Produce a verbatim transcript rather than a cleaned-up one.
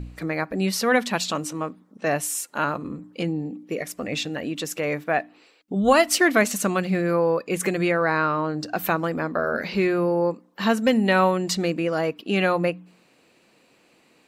coming up. And you sort of touched on some of this um, in the explanation that you just gave, but what's your advice to someone who is going to be around a family member who has been known to maybe like, you know, make